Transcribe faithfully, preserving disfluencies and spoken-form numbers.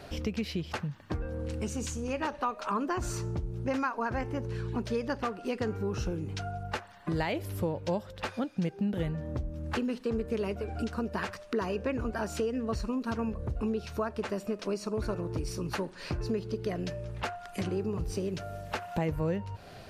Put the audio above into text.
Echte Geschichten. Es ist jeder Tag anders, wenn man arbeitet, und jeder Tag irgendwo schön. Live vor Ort und mittendrin. Ich möchte mit den Leuten in Kontakt bleiben und auch sehen, was rundherum um mich vorgeht, dass nicht alles rosarot ist und so. Das möchte ich gern erleben und sehen. Bei Woll